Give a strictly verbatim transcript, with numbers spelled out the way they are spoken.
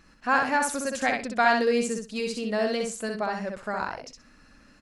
Harthouse was attracted by Louise's beauty no less than by her pride.